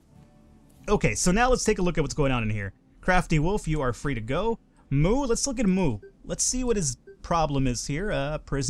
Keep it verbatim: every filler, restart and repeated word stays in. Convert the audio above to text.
Okay, so now let's take a look at what's going on in here. Crafty Wolf, you are free to go. Moo, let's look at Moo. Let's see what his problem is here. Uh, prison.